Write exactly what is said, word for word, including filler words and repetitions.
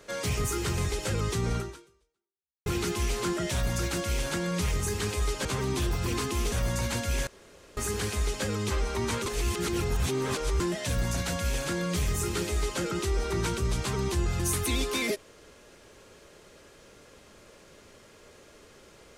Sticky.